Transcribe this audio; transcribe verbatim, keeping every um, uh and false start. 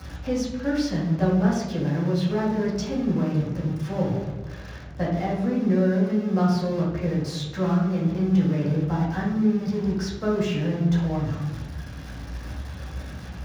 His person, though muscular, was rather attenuated than full, but every nerve and muscle appeared strung and indurated by unlimited exposure and torn off.